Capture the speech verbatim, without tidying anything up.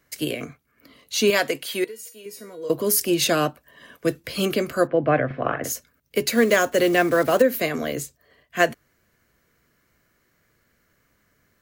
skiing. She had the cutest skis from a local ski shop with pink and purple butterflies. It turned out that a number of other families had